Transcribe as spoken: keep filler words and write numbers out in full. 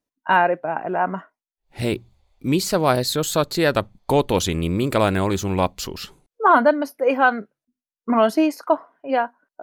ääripääelämä. Hei, missä vaiheessa, jos sä oot sieltä kotoisin, niin minkälainen oli sun lapsuus? Mä oon tämmöistä ihan, mulla on sisko ja